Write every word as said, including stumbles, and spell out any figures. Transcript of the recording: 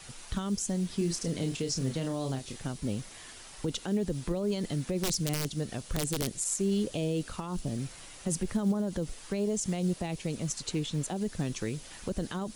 of Thompson, Houston interests in the General Electric Company, which under the brilliant and vigorous management of President C A Coffin has become one of the greatest manufacturing institutions of the country, with an output